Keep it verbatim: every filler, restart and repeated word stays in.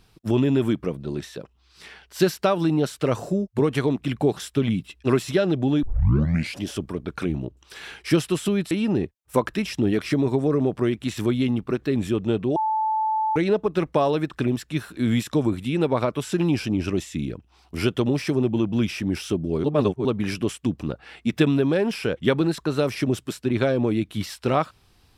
вони не виправдалися. Це ставлення страху протягом кількох століть. Росіяни були умішні супроти Криму. Що стосується України, фактично, якщо ми говоримо про якісь воєнні претензії одне до одного, Україна потерпала від кримських військових дій набагато сильніше, ніж Росія. Вже тому, що вони були ближче між собою. Вона була більш доступна. І тим не менше, я би не сказав, що ми спостерігаємо якийсь страх